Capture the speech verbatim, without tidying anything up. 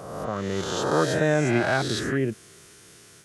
And the app is free to